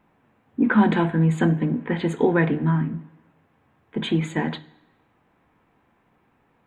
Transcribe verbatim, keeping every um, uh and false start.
You can't offer me something that is already mine, the chief said.